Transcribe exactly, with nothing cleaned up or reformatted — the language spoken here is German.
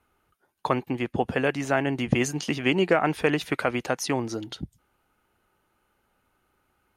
konnten wir Propeller designen, die wesentlich weniger anfällig für Kavitation sind.